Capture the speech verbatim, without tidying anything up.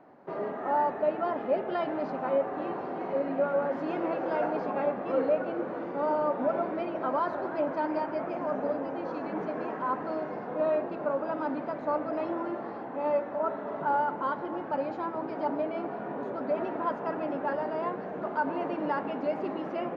कई बार हेल्पलाइन में शिकायत की, सीएम हेल्पलाइन में शिकायत की, लेकिन आ, वो लोग मेरी आवाज़ को पहचान जाते थे और बोलते थे शीरिन से भी आप की प्रॉब्लम अभी तक सॉल्व नहीं हुई। और आखिर में परेशान होकर जब मैंने उसको दैनिक भास्कर में निकाला गया तो अगले दिन लाके जेसीबी से